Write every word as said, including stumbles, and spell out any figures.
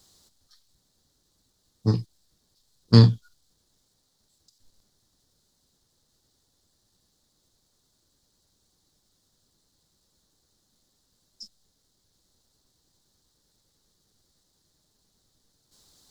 Mm, mm,